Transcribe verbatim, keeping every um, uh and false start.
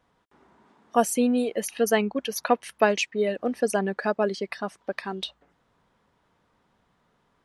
Rossini ist für sein gutes Kopfballspiel und für seine körperliche Kraft bekannt.